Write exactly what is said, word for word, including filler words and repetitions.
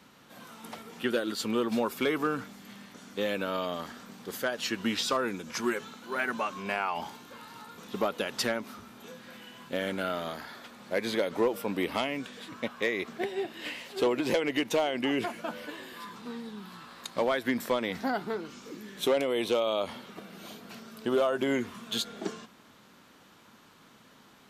Give that some little more flavor, and uh, the fat should be starting to drip right about now. It's about that temp, and uh, I just got groped from behind. Hey, so we're just having a good time, dude. My wife's being funny. So anyways, uh, here we are, dude. Just